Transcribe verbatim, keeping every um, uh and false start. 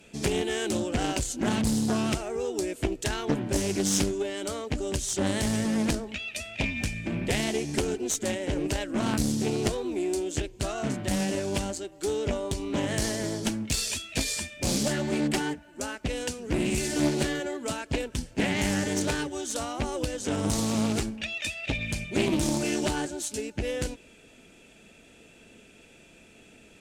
in an old house not far away from town with Peggy Sue and Uncle Sam. Daddy couldn't stand that rock and roll music, cause Daddy was a good old man. But when we got rockin', reelin' and a rockin', Daddy's light was always on. We knew he wasn't sleeping.